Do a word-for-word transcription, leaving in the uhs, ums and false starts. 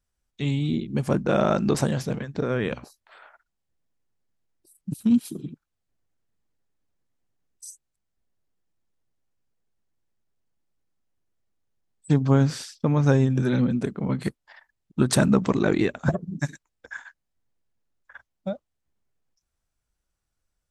Y me faltan dos años también todavía. Ujú. Sí, pues estamos ahí literalmente como que luchando por la vida.